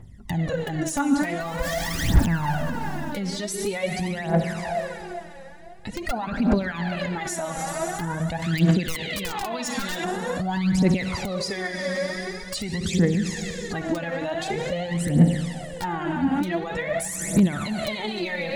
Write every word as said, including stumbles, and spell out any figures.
and the, and the song title uh, is just the idea of, I think a lot of people around me and myself, um, definitely included, you know, always kind of wanting to get closer to the truth, like whatever that truth is, and um, you know, whether it's, you know, in, in any area